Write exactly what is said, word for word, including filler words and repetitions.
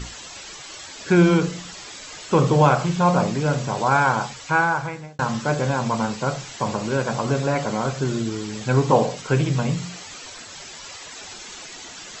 คือส่วนตัวพี่ชอบหลายเรื่องแต่ว่าถ้าให้แนะนำก็จะแนะนำประมาณสักสองสามเรื่องกันเอาเรื่องแรกกันแล้วก็คือนารูโตะเคยได้ยินไหม